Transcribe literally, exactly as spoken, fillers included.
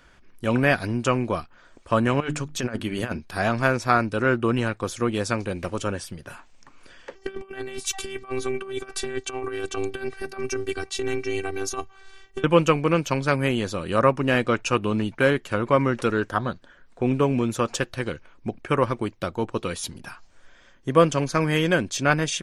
영내 안정과 번영을 촉진하기 위한 다양한 사안들을 논의할 것으로 예상된다고 전했습니다. 일본 엔에이치케이 방송도 이같이 일정으로 예정된 회담 준비가 진행 중이라면서 일본 정부는 정상회의에서 여러 분야에 걸쳐 논의될 결과물들을 담은 공동문서 채택을 목표로 하고 있다고 보도했습니다. 이번 정상회의는 지난해